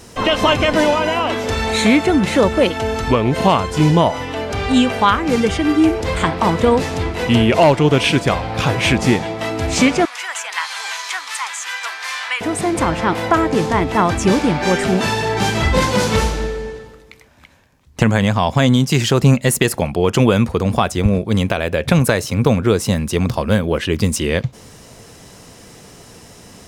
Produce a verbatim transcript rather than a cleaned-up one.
Just like everyone else. 时政社会，文化经贸，以华人的声音谈澳洲，以澳洲的视角看世界。时政热线栏目正在行动，每周三早上八点半到九点播出。听众朋友您好，欢迎您继续收听 S B S 广播中文普通话节目为您带来的正在行动热线节目讨论，我是刘俊杰。